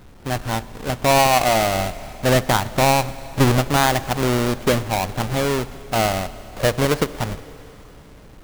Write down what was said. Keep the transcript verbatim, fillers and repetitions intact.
นะครับแล้วก็บรรยากาศก็ดีมากๆนะครับมีเทียนหอมทำให้เอ่อเอิร์ธรู้สึกผ่อน